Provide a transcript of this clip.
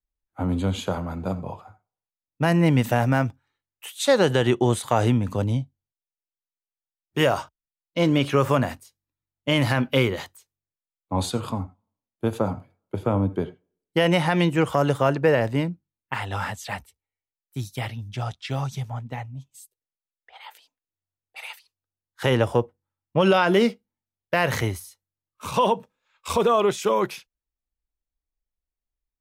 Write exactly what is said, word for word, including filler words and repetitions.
امین جان شرمندم واقعا. من نمیفهمم تو چرا داری عذرخواهی میکنی؟ بیا این میکروفونت، این هم ایرت. ناصر خان بفهمید بفهمید بریم. یعنی همینجور خالی خالی برویم؟ اعلی حضرت دیگر اینجا جای ماندن نیست. برویم برویم. خیلی خوب ملا علی برخیز. خب خدا رو شکر.